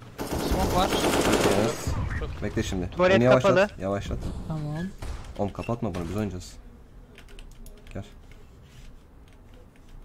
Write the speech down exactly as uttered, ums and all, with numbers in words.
Smoke var. Evet. Çok... Bekle şimdi. Tuvalet yavaşlat. Kapalı. Yavaşlat. Tamam. Oğlum kapatma bunu, biz oynayacağız. Gel.